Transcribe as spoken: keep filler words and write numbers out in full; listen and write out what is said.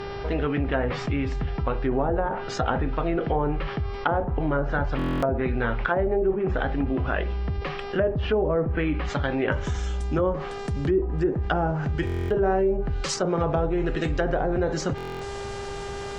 ating gawin guys is pagtiwala sa ating Panginoon at umasa sa bagay na kaya niyang gawin sa ating buhay. Let's show our faith sa Kanya. No? Be, uh, be line sa mga bagay na pinagdadaanan natin sa